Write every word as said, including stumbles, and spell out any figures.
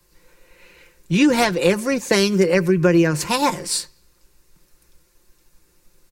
You have everything that everybody else has.